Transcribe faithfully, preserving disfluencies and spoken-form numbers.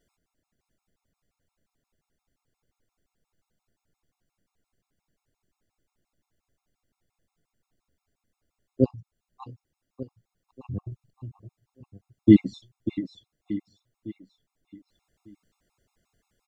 Isso, isso, isso, isso, isso.